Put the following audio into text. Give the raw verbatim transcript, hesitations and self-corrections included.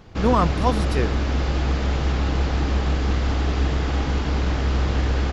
No, I'm positive.